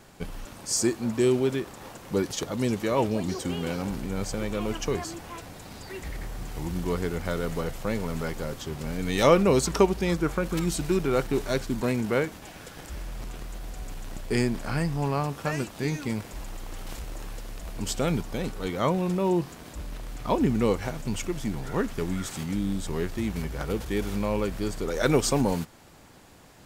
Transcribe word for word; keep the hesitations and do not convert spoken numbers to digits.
sit and deal with it. But I mean, if y'all want me to, man, I'm, you know what I'm saying, I ain't got no choice. We can go ahead and have that boy Franklin back at you, man. And y'all know it's a couple things that Franklin used to do that I could actually bring back. And I ain't gonna lie, I'm kind of thinking. I'm starting to think. Like, I don't know. I don't even know if half them scripts even work that we used to use, or if they even got updated and all like this. That, like, I know some of them